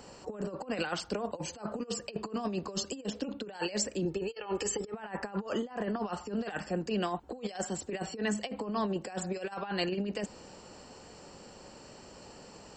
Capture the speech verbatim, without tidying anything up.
acuerdo con el astro, obstáculos económicos y estructurales impidieron que se llevara a cabo la renovación del argentino, cuyas aspiraciones económicas violaban el límite